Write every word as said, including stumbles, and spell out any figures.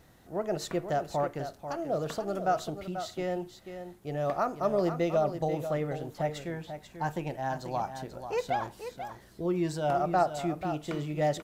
We're going to skip that part because, I don't know, there's something about some peach skin. You know, I'm, I'm really big on bold flavors and textures. I think it adds a lot to it. So we'll use uh, about two peaches. You guys